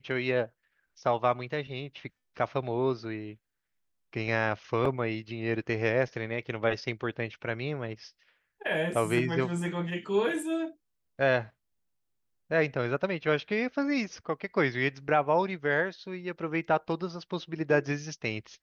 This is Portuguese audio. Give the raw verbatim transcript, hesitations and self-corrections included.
eu ia salvar muita gente, ficar famoso e ganhar fama e dinheiro terrestre, né? Que não vai ser importante pra mim, mas É, se você talvez pode eu. fazer qualquer coisa. É, é, então, exatamente. Eu acho que eu ia fazer isso, qualquer coisa. Eu ia desbravar o universo e aproveitar todas as possibilidades existentes.